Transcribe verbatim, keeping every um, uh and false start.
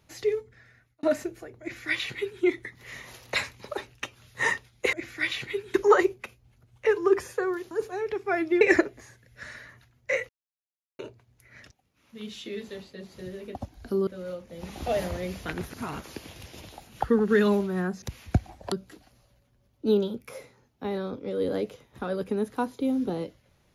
costume uh, since like my freshman year. like my freshman year, like it looks so ridiculous. I have to find new pants. These shoes are so silly. Look at the little, little thing. Oh, and I'm wearing fun socks. Grill mask. Look unique. I don't really like how I look in this costume, but